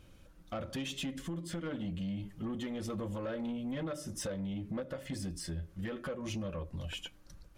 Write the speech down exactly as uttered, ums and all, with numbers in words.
Artyści, twórcy religii, ludzie niezadowoleni, nienasyceni, metafizycy, wielka różnorodność.